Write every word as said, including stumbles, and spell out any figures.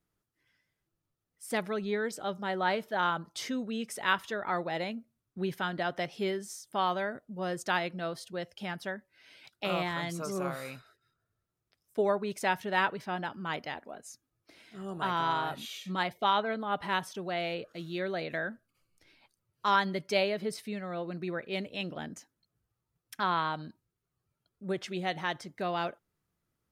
several years of my life. Um, two weeks after our wedding, we found out that his father was diagnosed with cancer. And oh, I'm so sorry. Four weeks after that, we found out my dad was. Oh my gosh. Um, my father-in-law passed away a year later. On the day of his funeral, when we were in England, um, which we had had to go out